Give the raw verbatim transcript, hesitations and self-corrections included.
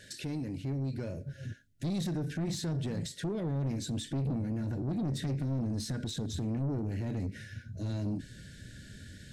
King, and here we go. These are the three subjects to our audience I'm speaking right now that we're going to take on in this episode so you know where we're heading. Um,